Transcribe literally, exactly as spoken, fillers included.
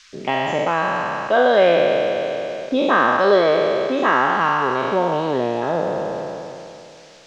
กันใช่ปะก็เลยพี่สาวก็เลยพี่สาวทำอยู่ในช่วงนี้อยู่แล้ว